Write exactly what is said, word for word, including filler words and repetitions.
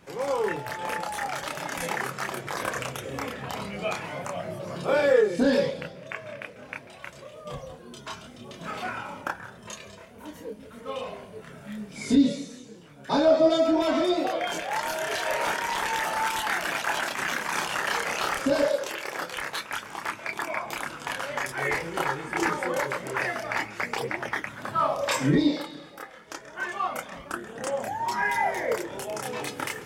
Hey! six. Alors, pour l'encourager. sept. huit.